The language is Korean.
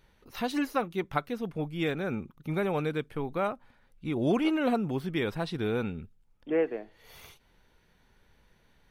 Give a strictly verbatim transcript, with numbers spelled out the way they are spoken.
사실상 이렇게 밖에서 보기에는 김관영 원내대표가 이 올인을 한 모습이에요, 사실은. 네네.